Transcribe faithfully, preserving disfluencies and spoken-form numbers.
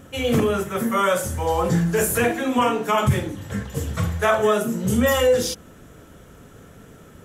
He was the firstborn, the second one coming. That was Melchizedek.